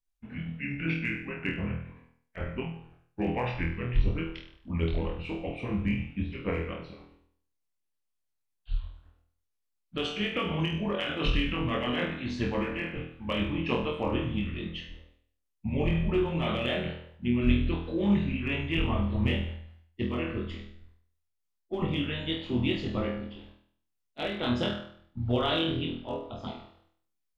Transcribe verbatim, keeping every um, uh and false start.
তিনটে স্টেটমেন্ট এখানে একদম প্রপার স্টেটমেন্ট হিসাবে উল্লেখ করা আছে। So option D is the correct answer. The state of Manipur and the state of Nagaland is separated by which of the following hill range? Manipur এবং নাগাল্যান্ড নিম্নলিখিত কোন হিল রেঞ্জের মাধ্যমে সেপারেট হচ্ছে? কোন হিল রেঞ্জের থ্রু দিয়ে সেপারেট হচ্ছে? Right answer Barail hill of Assam.